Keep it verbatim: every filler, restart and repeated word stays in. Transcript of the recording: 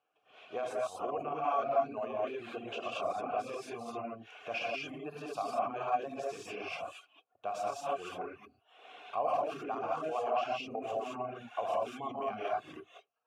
Er ist so nah an die neue kritische Auseinandersetzung, der schwierige Zusammenhalt in der Gesellschaft. Das ist verfolgen. Auch die lange vorherrschende Hoffnung auf immer mehr Glück.